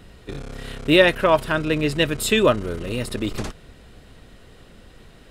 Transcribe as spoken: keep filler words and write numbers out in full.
The aircraft handling is never too unruly as to be